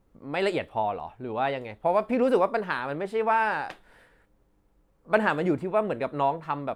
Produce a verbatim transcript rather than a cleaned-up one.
ไม่ละเอียดพอหรอหรือว่ายังไงเพราะว่าพี่รู้สึกว่าปัญหามันไม่ใช่ว่าปัญหามันอยู่ที่ว่าเหมือนกับน้องทำแบบ